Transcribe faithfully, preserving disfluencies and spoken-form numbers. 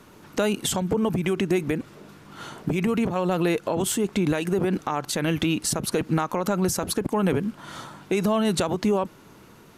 তাই সম্পূর্ণ ভিডিওটি দেখবেন। ভিডিওটি ভালো লাগলে অবশ্যই একটি লাইক দেবেন আর চ্যানেলটি সাবস্ক্রাইব না করা থাকলে সাবস্ক্রাইব করে নেবেন। এই ধরনের যাবতীয়